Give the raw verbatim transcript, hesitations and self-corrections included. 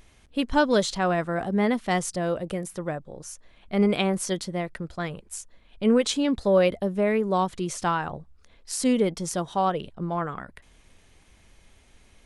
He published, however, a manifesto against the rebels, and in answer to their complaints, in which he employed a very lofty style, suited to so haughty a monarch.